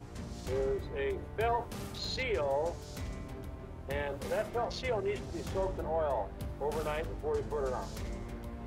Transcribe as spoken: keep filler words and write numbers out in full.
There's a felt seal, and that felt seal needs to be soaked in oil overnight before you put it on.